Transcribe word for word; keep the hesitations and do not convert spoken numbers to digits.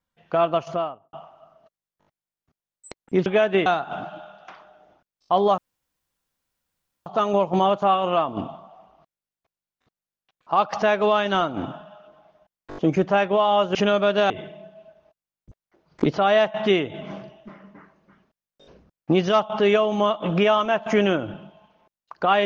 Kardeşler, İrgədi Allah'tan korkmağı çağırıram. Hak təqva ilə. Çünki təqva ağzı iki növbədə itayətdir, nicatdır, qiyamət günü.